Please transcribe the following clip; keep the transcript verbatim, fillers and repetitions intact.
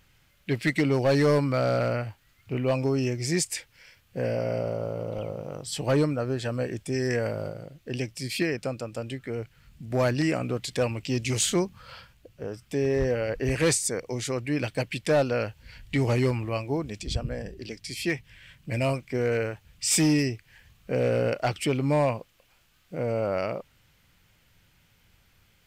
Depuis que le royaume euh, de Lwangoï existe, euh, ce royaume n'avait jamais été euh, électrifié, étant entendu que Bwali, en d'autres termes, qui est Diosso, était euh, et reste aujourd'hui la capitale euh, du royaume Lwango, n'était jamais électrifiée. Maintenant que si euh, actuellement euh,